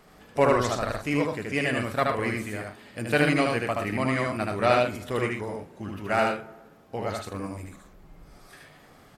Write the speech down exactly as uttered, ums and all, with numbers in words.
por los atractivos que tiene nuestra provincia en términos de patrimonio natural, histórico, cultural o gastronómico.